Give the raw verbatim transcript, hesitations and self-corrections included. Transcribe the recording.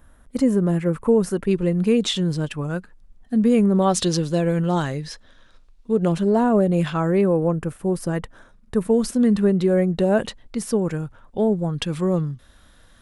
It is a matter of course that people engaged in such work, and being the masters of their own lives, would not allow any hurry or want of foresight to force them into enduring dirt, disorder, or want of room.